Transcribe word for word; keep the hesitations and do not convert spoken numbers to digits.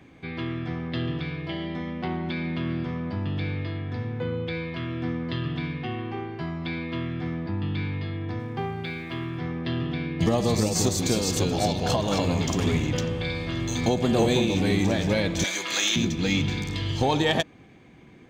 Brothers and sisters of all color and creed, open the vein, red, red, do you bleed? Hold your head.